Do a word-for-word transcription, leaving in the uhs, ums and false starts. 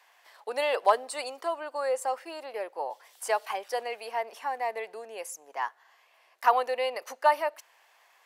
오늘 원주 인터불고에서 회의를 열고 지역 발전을 위한 현안을 논의했습니다. 강원도는 국가협